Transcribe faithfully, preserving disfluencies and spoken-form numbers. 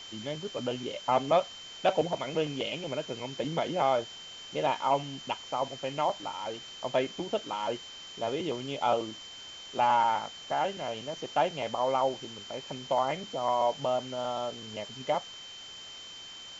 thì nó rất là đơn giản. Ông nó nó cũng không hẳn đơn giản nhưng mà nó cần ông tỉ mỉ thôi. Nghĩa là ông đặt xong ông phải note lại, ông phải chú thích lại là ví dụ như ừ là cái này nó sẽ tới ngày bao lâu thì mình phải thanh toán cho bên uh, nhà cung cấp.